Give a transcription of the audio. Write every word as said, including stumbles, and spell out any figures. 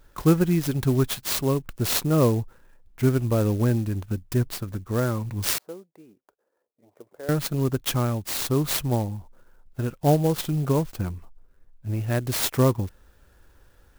Acclivities into which it sloped the snow, driven by the wind into the dips of the ground, was so deep, in comparison with a child so small, that it almost engulfed him, and he had to struggle.